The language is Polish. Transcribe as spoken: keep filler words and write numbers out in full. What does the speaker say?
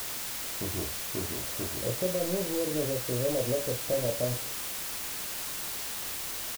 Osoba niezorganizowana dla kosztowania państwa